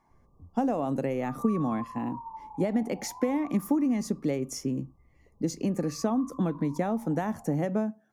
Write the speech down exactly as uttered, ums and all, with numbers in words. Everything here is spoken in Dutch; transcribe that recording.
Hallo Andrea, goedemorgen. Jij bent expert in voeding en suppletie. Dus interessant om het met jou vandaag te hebben